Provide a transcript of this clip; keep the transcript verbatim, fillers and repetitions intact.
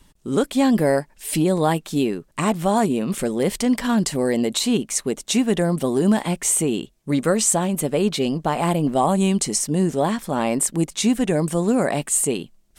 Look younger, feel like you. Add volume for lift and contour in the cheeks with Juvederm Voluma X C. Reverse signs of aging by adding volume to smooth laugh lines with Juvederm Volure X C.